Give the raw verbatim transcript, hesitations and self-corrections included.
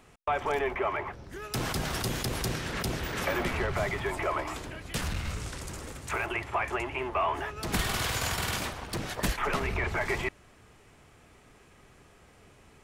Spy plane incoming. Enemy care package incoming. Friendly spy plane inbound. Friendly care package.